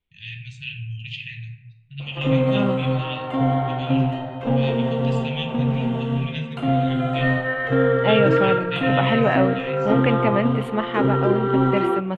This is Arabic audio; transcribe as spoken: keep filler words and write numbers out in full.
مثلا ما وريش حاجه، انا محرك الكهرباء بيبقى بيبقى بيبقى بيحط السماعه ويديني ويقوم منزل الكلام تاني. ايوه فعلا بتبقى حلوة قوي، ممكن كمان تسمعها بقى وانت بترسم